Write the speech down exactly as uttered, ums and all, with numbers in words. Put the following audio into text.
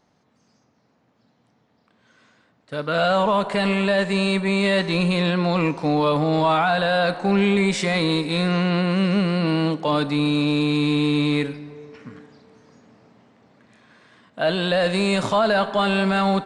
تبارك الذي بيده الملك وهو على كل شيء قدير الذي خلق الموت